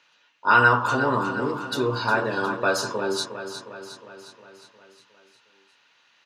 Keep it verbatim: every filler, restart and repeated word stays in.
And now come on, two hide and bicycles.